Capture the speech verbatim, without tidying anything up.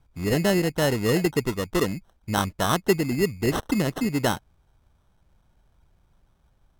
இரண்டாயிரத்தி ஆறு வேர்ல்டு கப்புக்கு அப்புறம் நான் பார்த்ததிலேயே பெஸ்ட் மேட்ச் இதுதான்.